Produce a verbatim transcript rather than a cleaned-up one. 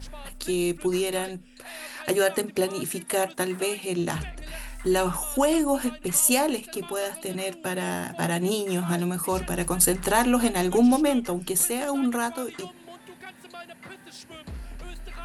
que pudieran ayudarte en planificar tal vez en las, los juegos especiales que puedas tener para, para niños, a lo mejor para concentrarlos en algún momento, aunque sea un rato. Y